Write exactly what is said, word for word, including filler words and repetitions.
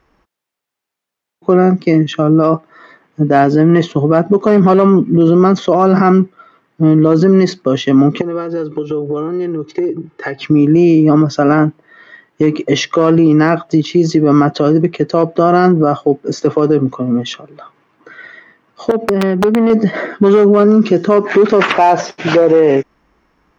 کنم که انشالله در ضمن صحبت بکنیم. حالا لزوما سوال هم لازم نیست باشه، ممکنه بعضی از بزرگواران یه نکته تکمیلی یا مثلا یک اشکالی، نقدی، چیزی به مطالب کتاب دارند و خب استفاده میکنیم انشالله. خب ببینید بزرگواران، این کتاب دو تا فصل داره.